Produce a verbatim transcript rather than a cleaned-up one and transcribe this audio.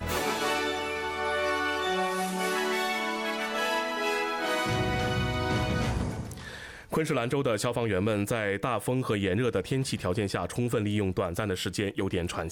昆士兰州的消防员们在大风和炎热的天气条件下，充分利用短暂的时间有点喘息。